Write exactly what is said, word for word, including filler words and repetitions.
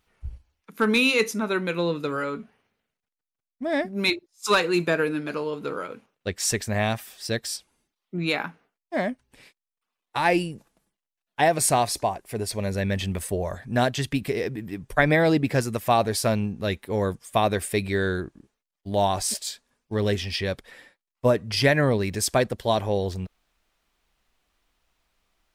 For me, it's another middle of the road. Eh. Maybe slightly better than middle of the road. Like six and a half, six? Yeah. All right. I I have a soft spot for this one, as I mentioned before. Not just because, primarily because of the father-son, like, or father figure lost relationship, but generally, despite the plot holes and